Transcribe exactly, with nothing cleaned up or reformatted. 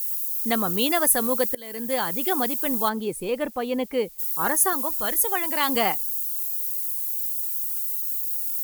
நம்ம மீனவ சமூகத்துல இருந்து அதிக மதிப்பெண் வாங்கிய சேகர் பையனுக்கு அரசாங்கம் பரிசு வழங்குறாங்க.